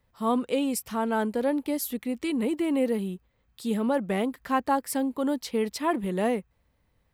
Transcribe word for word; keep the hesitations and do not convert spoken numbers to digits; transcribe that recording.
हम एहि स्थानान्तरणकेँ स्वीकृति नहि देने रही। की हमर बैंक खाताक सङ्ग कोनो छेड़छाड़ भेलै?